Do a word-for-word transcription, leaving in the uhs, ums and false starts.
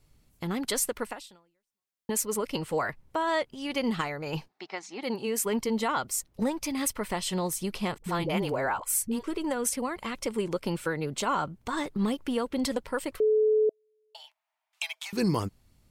And I'm just the professional your business was looking for. But you didn't hire me because you didn't use LinkedIn Jobs. LinkedIn has professionals you can't find anywhere else, including those who aren't actively looking for a new job, but might be open to the perfect. In a given month,